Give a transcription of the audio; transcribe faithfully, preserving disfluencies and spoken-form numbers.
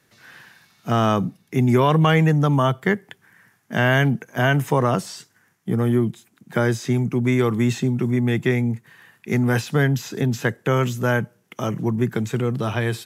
uh, in your mind in the market and, and for us. You know, you guys seem to be, or we seem to be making investments in sectors that are, would be considered the highest